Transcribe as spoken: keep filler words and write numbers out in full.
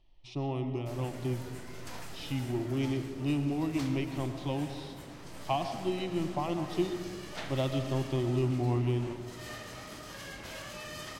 showing, but I don't think she will win it. Liv Morgan may come close, possibly even final two, but I just don't think Liv Morgan